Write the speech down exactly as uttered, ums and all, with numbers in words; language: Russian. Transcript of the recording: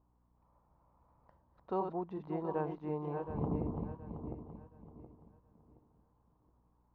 кто будет день рождения